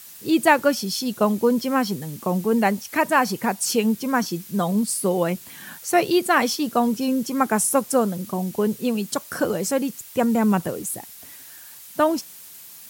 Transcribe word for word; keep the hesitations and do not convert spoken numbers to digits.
以早阁是四公斤，即马是两公斤，但较早是较轻，即马是浓缩的。所以以早的四公斤，即马甲缩做两公斤，因为足渴的，所以你一点点嘛就会使。当